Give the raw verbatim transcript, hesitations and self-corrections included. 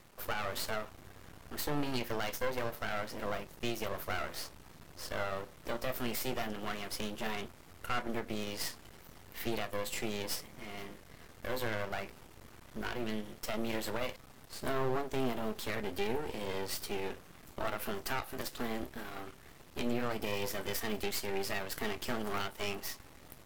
flowers. So I'm assuming if it likes those yellow flowers, it'll like these yellow flowers. So they'll definitely see that in the morning. I'm seeing giant carpenter bees feed at those trees, and those are like not even ten meters away. So one thing I don't care to do is to water from the top for this plant. Um, in the early days of this honeydew series, I was kind of killing a lot of things,